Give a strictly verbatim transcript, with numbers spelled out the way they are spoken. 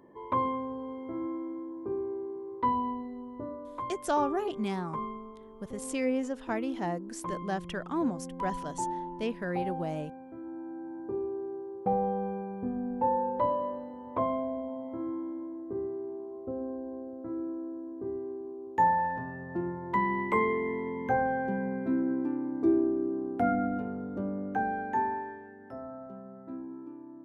It's all right now. With a series of hearty hugs that left her almost breathless, they hurried away.